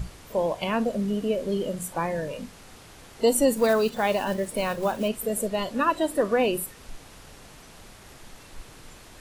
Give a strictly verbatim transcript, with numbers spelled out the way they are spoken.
and immediately inspiring. This is where we try to understand what makes this event not just a race,